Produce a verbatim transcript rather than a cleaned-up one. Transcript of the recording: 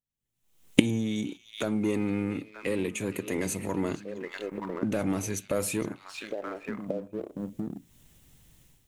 Y también el hecho de que tenga esa forma da más espacio. Ujú.